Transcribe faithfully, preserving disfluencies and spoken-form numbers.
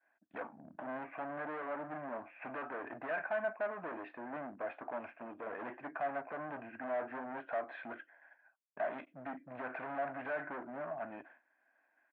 Ya bunun sonu nereye varır bilmiyorum. Suda da öyle. Diğer kaynaklarda da öyle işte. Değil mi? Başta konuştuğumuzda elektrik kaynaklarının da düzgün harcayılmıyor tartışılır. Yani yatırımlar güzel görünüyor. Hani